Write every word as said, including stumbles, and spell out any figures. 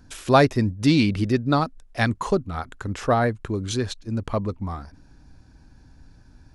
Flight, indeed, he did not and could not contrive to exist in the public mind.